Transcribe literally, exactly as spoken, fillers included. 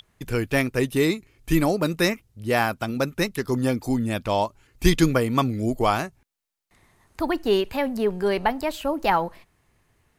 thời trang tái chế, thi nấu bánh tét và tặng bánh tét cho công nhân khu nhà trọ, thi trưng bày mâm ngũ quả. Thưa quý vị, theo nhiều người bán vé số dạo,